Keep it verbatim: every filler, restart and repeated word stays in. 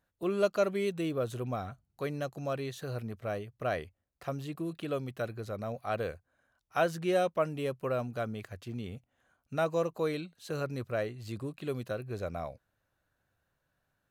उल्लाकार्वी दैबाज्रुमा कन्याकुमारी सोहोरनिफ्राय प्राय थामजिगु किल'मिटार गोजानाव आरो अजगियापांडियापुरम गामि खाथिनि नागरकइल सोहोरनिफ्राय जिगु किल'मिटार गोजानाव।